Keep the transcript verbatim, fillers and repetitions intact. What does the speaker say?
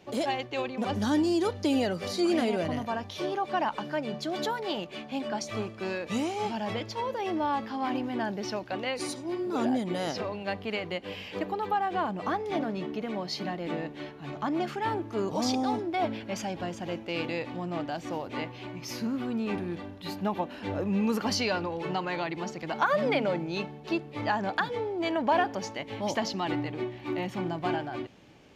伝えております。何色っていいんやろ、不思議な色やね。このバラ黄色から赤に徐々に変化していくバラで、ちょうど今変わり目なんでしょうかね。そんなんあんねんね。ションが綺麗で、でこのバラがあのアンネの日記でも知られるあのアンネ・フランクを忍んで栽培されているものだそうで、スーブニールなんか難しいあの名前がありましたけど、アンネの日記あのアンネのバラとして親しまれてる、えー、そんなバラなんで。